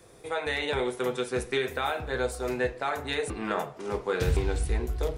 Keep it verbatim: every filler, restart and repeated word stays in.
Soy fan de ella, me gusta mucho ese estilo y tal, pero son detalles, no, no puedo, y lo siento.